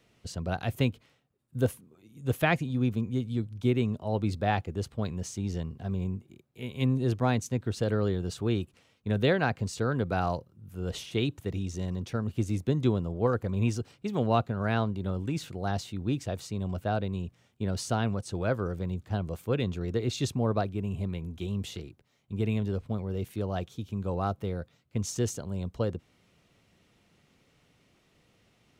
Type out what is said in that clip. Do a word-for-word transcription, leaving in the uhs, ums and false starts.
But I think the the fact that you even you're getting Albies back at this point in the season, I mean, in, as Brian Snitker said earlier this week, you know, they're not concerned about the shape that he's in in terms because he's been doing the work. I mean, he's he's been walking around, you know, at least for the last few weeks. I've seen him without any, you know, sign whatsoever of any kind of a foot injury. It's just more about getting him in game shape and getting him to the point where they feel like he can go out there consistently and play the